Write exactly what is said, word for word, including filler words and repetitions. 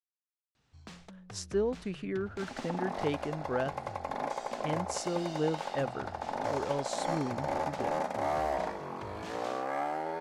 Still to hear her tender-taken breath, and so live ever, or else swoon to death.